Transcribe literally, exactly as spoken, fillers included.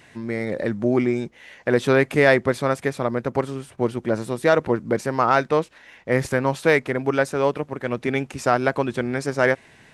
también el bullying, el hecho de que hay personas que solamente por su, por su clase social o por verse más altos, este, no sé, quieren burlarse de otros porque no tienen quizás las condiciones necesarias